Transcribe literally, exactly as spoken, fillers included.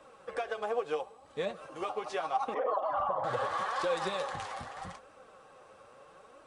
까지 한번 해보죠. 예? 누가 꼴찌 하나. 자, 이제